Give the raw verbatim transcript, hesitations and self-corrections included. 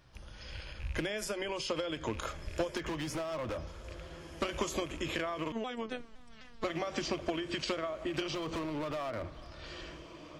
Kneza Miloša Velikog, poteklog iz naroda, prkosnog i hrabrog, pragmatičnog političara i državotvornog vladara,